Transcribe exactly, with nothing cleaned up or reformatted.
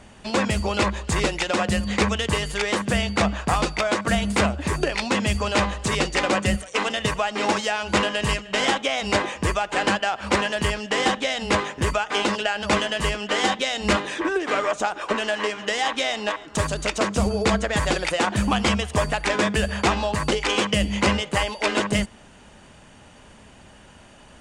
Women gonna change the budget, even the disrespect and perplex. Them women gonna change the budget, even the live a New York, gonna live there again. Live a Canada, gonna live there again. Live a England, gonna live there again. Live a Russia, gonna live there again. Ch ch ch ch ch. What am I telling me? Say, my name is Culture Terrible among the Eden. Anytime on the test.